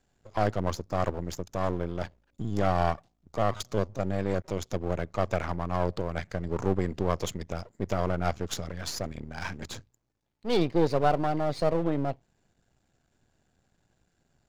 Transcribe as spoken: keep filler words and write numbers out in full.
aikamoista tarvomista tallille. Ja kaksituhattaneljätoista vuoden Caterhaman auto on ehkä niin kuin ruvin tuotos, mitä, mitä olen F yksi-sarjassa niin nähnyt. Niin, kyllä se varmaan noissa ruvimmat